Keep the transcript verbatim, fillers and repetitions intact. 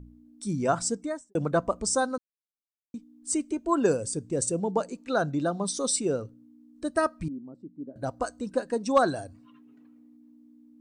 Kia sentiasa mendapat pesanan. Siti pula sentiasa membuat iklan di laman sosial, tetapi masih tidak dapat tingkatkan jualan.